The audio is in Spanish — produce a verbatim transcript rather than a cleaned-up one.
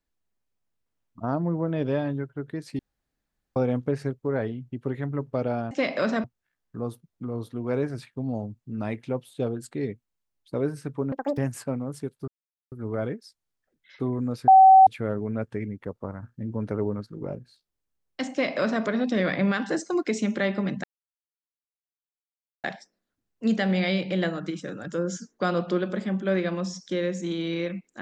Ah, muy buena idea. Yo creo que sí. Podría empezar por ahí. Y por ejemplo, para Que, o sea, los, los lugares así como nightclubs, ya ves que pues, a veces se pone tenso, ¿no? Ciertos lugares. Tú no sé, has hecho alguna técnica para encontrar buenos lugares. es que, o sea, por eso te digo, en Maps es como que siempre hay comentarios y también hay en las noticias, ¿no? Entonces, cuando tú, por ejemplo, digamos, quieres ir